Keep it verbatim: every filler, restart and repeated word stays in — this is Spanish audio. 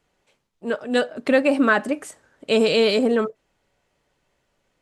No, no, creo que es Matrix. Es, es- es el nombre.